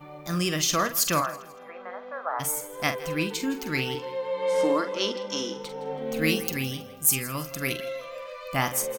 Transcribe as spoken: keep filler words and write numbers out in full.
and leave a short story three minutes or less at three two three, four eight eight, three three zero three. That's